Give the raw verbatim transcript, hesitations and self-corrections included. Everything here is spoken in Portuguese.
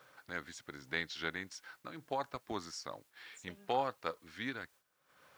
né, vice-presidentes, gerentes, não importa a posição, Sim. importa vir aqui